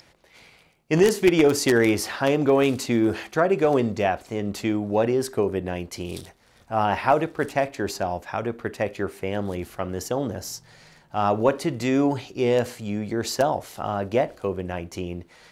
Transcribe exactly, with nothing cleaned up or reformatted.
In this video series, I am going to try to go in depth into what is COVID nineteen, uh, how to protect yourself, how to protect your family from this illness, uh, what to do if you yourself uh, get COVID nineteen,